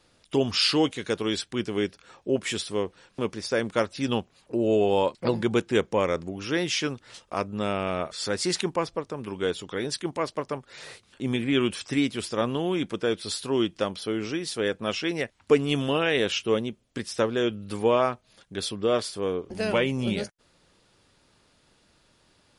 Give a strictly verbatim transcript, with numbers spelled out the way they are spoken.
том шоке, который испытывает общество. Мы представим картину о ЛГБТ-пара двух женщин, одна с российским паспортом, другая с украинским паспортом, эмигрируют в третью страну и пытаются строить там свою жизнь, свои отношения, понимая, что они представляют два государства да, в войне.